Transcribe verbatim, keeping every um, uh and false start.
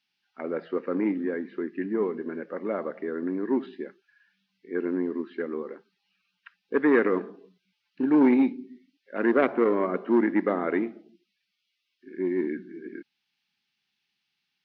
alla sua famiglia, ai suoi figlioli, me ne parlava, che erano in Russia, erano in Russia allora. È vero, lui, arrivato a Turi di Bari, eh,